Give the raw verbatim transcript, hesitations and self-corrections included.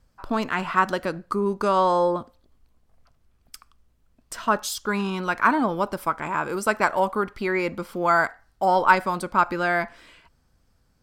point I had like a Google touch screen. Like, I don't know what the fuck I have. It was like that awkward period before all iPhones are popular.